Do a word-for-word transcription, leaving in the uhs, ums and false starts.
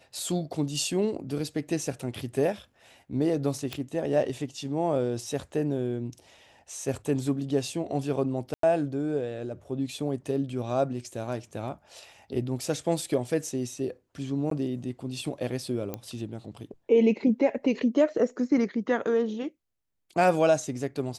Sous condition de respecter certains critères, mais dans ces critères, il y a effectivement, heu, certaines, hem, certaines obligations environnementales de, heu, la production est-elle durable et cetera et cetera et donc ça, je pense qu'en fait, c'est c'est plus ou moins des des conditions R S E alors, si j'ai bien compris. Et les critères tes critères, est-ce que c'est les critères E S G? Ah voilà, c'est exactement ça.